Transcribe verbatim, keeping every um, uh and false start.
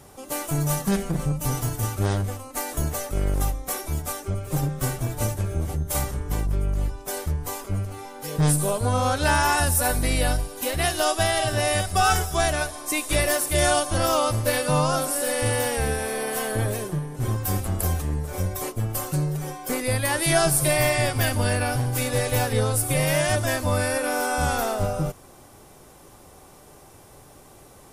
Es como la sandía, tienes lo verde por fuera, si quieres que otro te goce. Pídele a Dios que me muera, pídele a Dios que me muera.